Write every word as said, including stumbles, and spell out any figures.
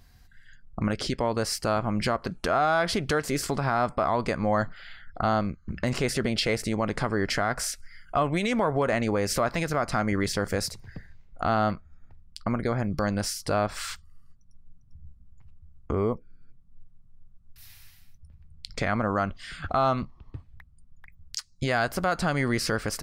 I'm gonna keep all this stuff. I'm gonna drop the uh, actually dirt's useful to have, but I'll get more um in case you're being chased and you want to cover your tracks. Oh, we need more wood anyways, so I think it's about time we resurfaced. um I'm gonna go ahead and burn this stuff. Ooh. Okay, I'm gonna run. um Yeah, it's about time we resurfaced